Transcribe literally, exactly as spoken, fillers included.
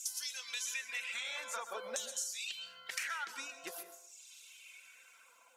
Freedom is in the hands of a Nazi. Copy.